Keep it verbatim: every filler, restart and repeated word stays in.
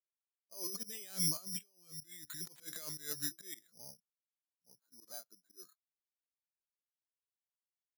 Oh, look at me, I'm I'm Joel Embiid. People think I'm the M V P. Well, let's see what happens here.